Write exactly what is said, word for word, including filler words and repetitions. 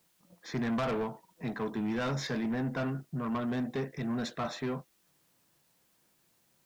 Sin embargo, en cautividad se alimentan normalmente en un espacio